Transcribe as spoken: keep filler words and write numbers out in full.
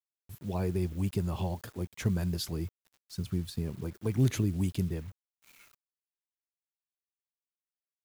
why they've weakened the Hulk like tremendously since we've seen him, like like literally weakened him.